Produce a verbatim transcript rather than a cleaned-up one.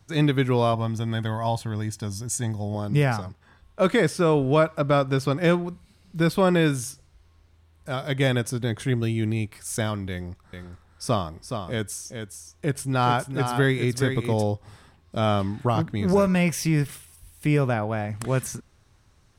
individual albums, and then they were also released as a single one. Yeah. So. Okay, so what about this one? It, this one is, uh, again, it's an extremely unique sounding song. Song. It's it's it's not. It's, not, it's very it's atypical very um, rock music. What makes you feel that way? What's